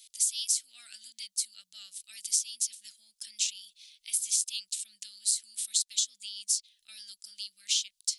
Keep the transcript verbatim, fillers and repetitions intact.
The saints who are alluded to above are the saints of the whole country, as distinct from those who, for special deeds, are locally worshipped.